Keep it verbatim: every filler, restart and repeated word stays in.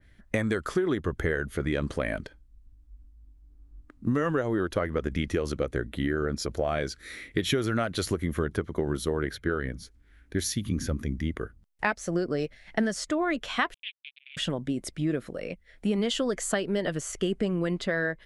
And they're clearly prepared for the unplanned. Remember how we were talking about the details about their gear and supplies? It shows they're not just looking for a typical resort experience. They're seeking something deeper. Absolutely. And the story captures emotional beats beautifully. The initial excitement of escaping winter,